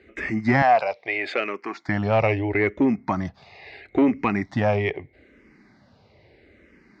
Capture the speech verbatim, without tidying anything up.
jäärät niin sanotusti, eli Ara Juuri ja kumppani, kumppanit jäi